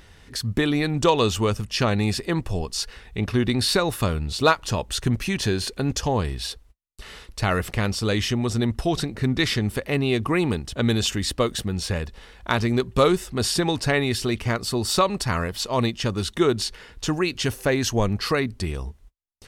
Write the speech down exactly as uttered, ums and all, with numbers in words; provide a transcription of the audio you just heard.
six billion dollars worth of Chinese imports, including cell phones, laptops, computers and toys. Tariff cancellation was an important condition for any agreement, a ministry spokesman said, adding that both must simultaneously cancel some tariffs on each other's goods to reach a Phase one trade deal.